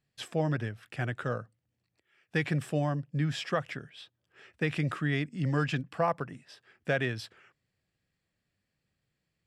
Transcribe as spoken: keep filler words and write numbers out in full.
transformative can occur. They can form new structures. They can create emergent properties, that is,